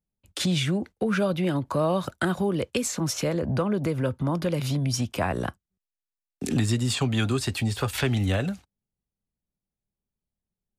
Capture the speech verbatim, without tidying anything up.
qui joue aujourd'hui encore un rôle essentiel dans le développement de la vie musicale. Les éditions Biodo, c'est une histoire familiale.